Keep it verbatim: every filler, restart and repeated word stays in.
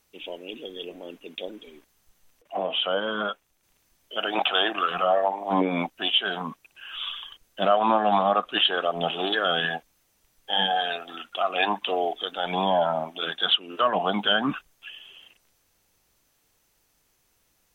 mi familia, que es lo más importante. No sé, era increíble, era un pitcher, era uno de los mejores pitchers de la liga. El talento que tenía desde que subió a los veinte años.